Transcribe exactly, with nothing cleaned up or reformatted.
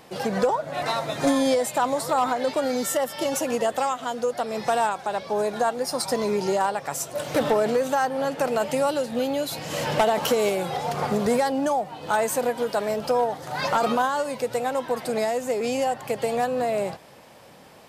Y estamos trabajando con UNICEF, quien seguirá trabajando también para, para poder darle sostenibilidad a la casa, que poderles dar una alternativa a los niños para que digan no a ese reclutamiento armado y que tengan oportunidades de vida, que tengan... Eh,